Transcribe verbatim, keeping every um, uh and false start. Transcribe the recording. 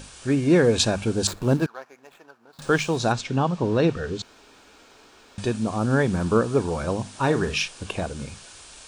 Three years after the splendid recognition of Miss Herschel's astronomical labors, did an honorary member of the Royal Irish Academy.